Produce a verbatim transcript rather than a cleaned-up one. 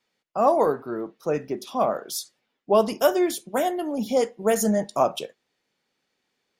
Our group played guitars, while the others randomly hit resonant objects.